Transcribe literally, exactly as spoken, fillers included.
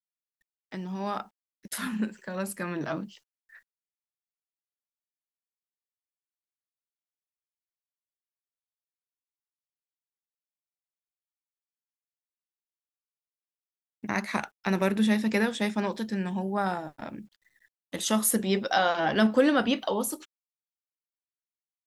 ان هو خلاص كمل الاول. معاك حق، انا برضو شايفة كده، وشايفة نقطة ان هو الشخص بيبقى لو كل ما بيبقى واثق